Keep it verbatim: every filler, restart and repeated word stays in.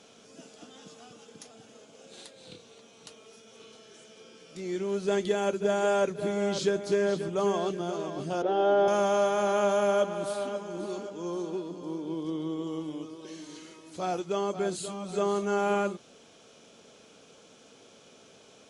دیروز اگر در پیش طفلانم حرم سوخت، فردا به سوزانن